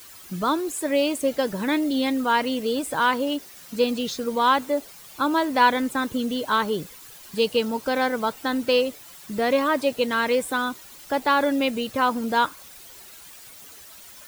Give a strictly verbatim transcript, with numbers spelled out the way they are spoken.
bumps race हिक घणनि ॾींहनि वारी रेस आहे जंहिं जी शुरूआति अमलदारनि सां थींदी आहे, जेके मुक़रर वक़्तनि ते दरियाह जे किनारे सां क़तारुनि में बीठा हूंदा